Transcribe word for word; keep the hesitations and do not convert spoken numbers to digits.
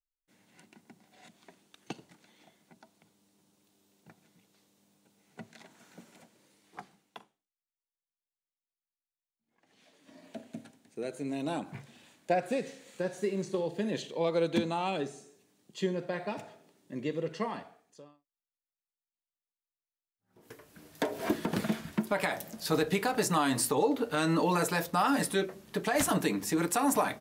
So that's in there now. That's it. That's the install finished. All I've got to do now is tune it back up and give it a try. So okay, so the pickup is now installed and all that's left now is to, to play something, see what it sounds like.